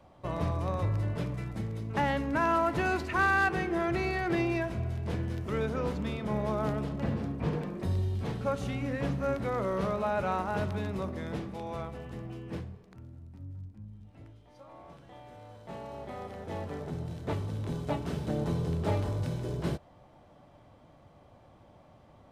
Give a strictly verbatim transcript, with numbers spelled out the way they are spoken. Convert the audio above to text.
And now just having her near me thrills me more, 'cause she is the girl that I've been looking for.